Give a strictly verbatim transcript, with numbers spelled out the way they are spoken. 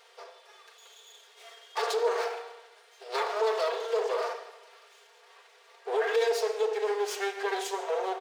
ಅಥವಾ ನಮ್ಮದಲ್ಲದ ಒಳ್ಳೆಯ ಸಂಗತಿಗಳನ್ನು ಸ್ವೀಕರಿಸುವ